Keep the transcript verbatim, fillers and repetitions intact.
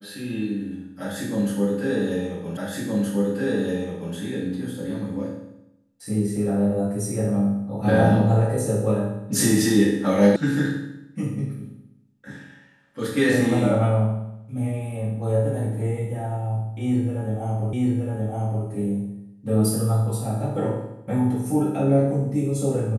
Si, a ver si con suerte lo, con- a ver si con suerte lo consiguen, tío, estaría muy guay. Sí, sí, la verdad que sí, hermano. Ojalá, Eh, ojalá que se pueda. sí, sí, habrá que... Pues que Pero bueno, si... hermano, me voy a tener que ya ir de la llamada por ir de la llamada porque debo hacer unas cosas acá, pero me gustó full hablar contigo sobre el